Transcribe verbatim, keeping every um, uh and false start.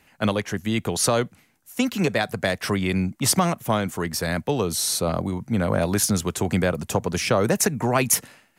an electric vehicle. So thinking about the battery in your smartphone, for example, as uh, we, you know, our listeners were talking about at the top of the show, that's a great